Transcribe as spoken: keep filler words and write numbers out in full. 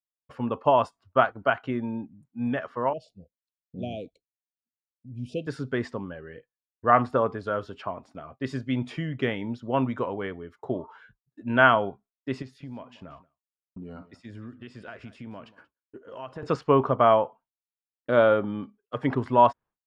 from the past back back in net for Arsenal. Like, you said this was based on merit. Ramsdale deserves a chance now. This has been two games. One we got away with. Cool. Now, this is too much now. Yeah. This is this is actually too much. Arteta spoke about, um, I think it was last